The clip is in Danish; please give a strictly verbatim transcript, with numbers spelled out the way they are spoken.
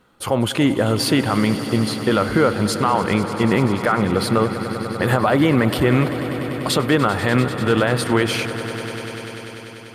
Jeg tror måske, jeg havde set ham en, en, eller hørt hans navn en, en enkelt gang eller sådan noget. Men han var ikke en, man kendte. Og så vinder han The Last Wish.